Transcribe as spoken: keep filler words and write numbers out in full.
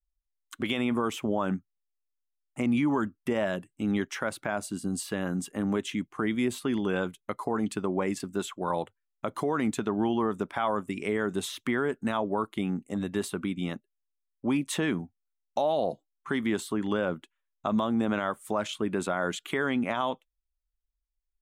beginning in verse one. And you were dead in your trespasses and sins, in which you previously lived according to the ways of this world, according to the ruler of the power of the air, the spirit now working in the disobedient. We too, all previously lived among them in our fleshly desires, carrying out